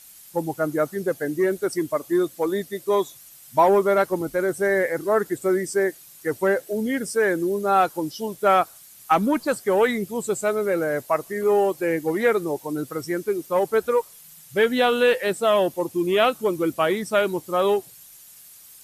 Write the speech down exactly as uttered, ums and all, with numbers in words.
como candidato independiente, sin partidos políticos, va a volver a cometer ese error que usted dice que fue unirse en una consulta a muchas que hoy incluso están en el partido de gobierno con el presidente Gustavo Petro? ¿Ve viable esa oportunidad cuando el país ha demostrado